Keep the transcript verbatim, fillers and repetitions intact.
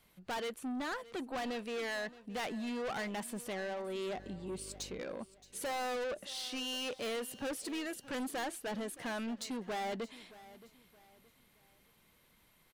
but it's not the Guinevere that you are necessarily used to. So she is supposed to be this princess that has come to wed